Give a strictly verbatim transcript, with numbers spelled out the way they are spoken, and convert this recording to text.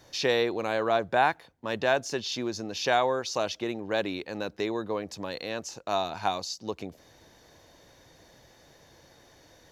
Shay, when I arrived back, my dad said she was in the shower slash getting ready and that they were going to my aunt's uh, house looking